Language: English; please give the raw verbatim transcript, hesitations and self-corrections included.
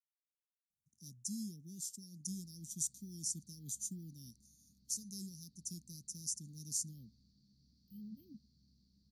A D, a real strong D, and I was just curious if that was true or not. Someday you'll have to take that test and let us know. I will do.